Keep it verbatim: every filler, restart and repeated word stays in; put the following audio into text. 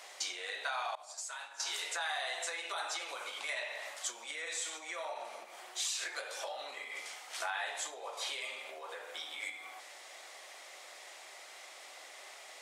节到十三节，在这一段经文里面，主耶稣用十个童女来做天国的比喻。